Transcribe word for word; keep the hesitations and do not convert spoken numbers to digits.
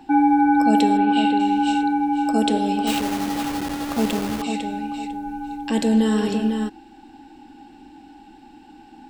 Kodosh, Kodosh, Kodosh, Adonai,